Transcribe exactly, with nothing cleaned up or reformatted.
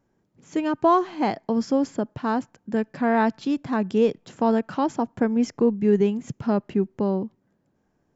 Singapore had also surpassed the Karachi target for the cost of primary school buildings per pupil